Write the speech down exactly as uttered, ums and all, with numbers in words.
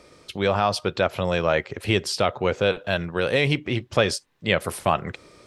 wheelhouse, but definitely like if he had stuck with it and really, he he plays, you know, for fun,